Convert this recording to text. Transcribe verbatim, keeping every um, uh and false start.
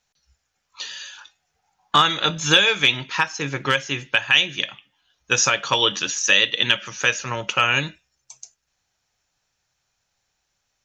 I'm observing passive-aggressive behavior, the psychologist said in a professional tone.